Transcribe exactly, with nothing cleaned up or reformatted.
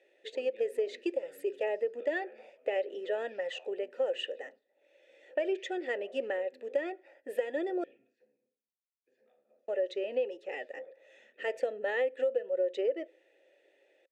رشته پزشکی تحصیل کرده بودن در ایران مشغول کار شدن. ولی چون همگی مرد بودن زنان مراجعه نمی کردن. حتی مرگ رو به مراجعه